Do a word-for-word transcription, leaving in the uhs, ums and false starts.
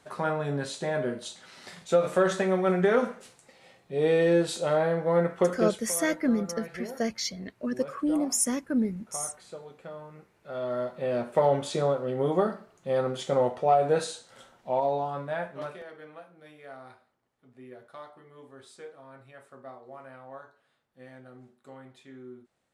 cleanliness standards. So the first thing I'm going to do is I'm going to put it's called this the Sacrament right of Perfection, here. or the Queen of Sacraments. Caulk silicone uh, and foam sealant remover, and I'm just going to apply this all on that. Okay, I've been letting the uh, the uh, caulk remover sit on here for about one hour, and I'm going to